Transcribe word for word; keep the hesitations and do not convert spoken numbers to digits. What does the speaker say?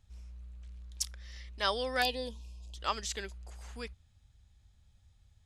Now, Will Ryder, I'm just gonna quick